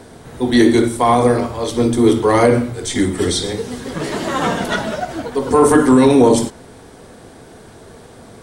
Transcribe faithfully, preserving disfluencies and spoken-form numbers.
He'll be a good father and a husband to his bride. That's you, Chrissy. The perfect groom loves